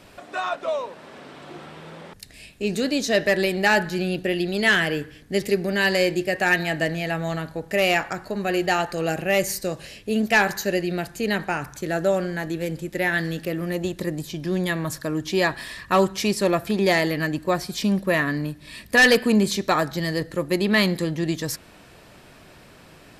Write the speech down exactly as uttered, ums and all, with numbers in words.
Il giudice per le indagini preliminari del Tribunale di Catania, Daniela Monaco Crea, ha convalidato l'arresto in carcere di Martina Patti, la donna di ventitré anni che lunedì tredici giugno a Mascalucia ha ucciso la figlia Elena di quasi cinque anni. Tra le quindici pagine del provvedimento il giudice ha